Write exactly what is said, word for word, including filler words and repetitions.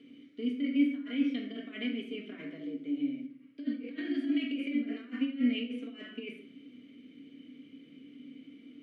तो इस तरह के सारे शंकरपारे भी इसे फ्राई कर लेते हैं। तो देखा ना दोस्तों ने कैसे बना दिया नए स्वाद के